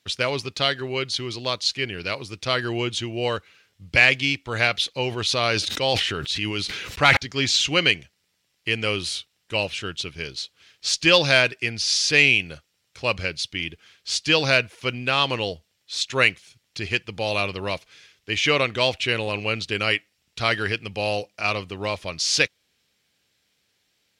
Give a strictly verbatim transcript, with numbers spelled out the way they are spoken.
That was the Tiger Woods who was a lot skinnier. That was the Tiger Woods who wore baggy, perhaps oversized golf shirts. He was practically swimming in those golf shirts of his. Still had insane clubhead speed. Still had phenomenal strength to hit the ball out of the rough. They showed on Golf Channel on Wednesday night Tiger hitting the ball out of the rough on six.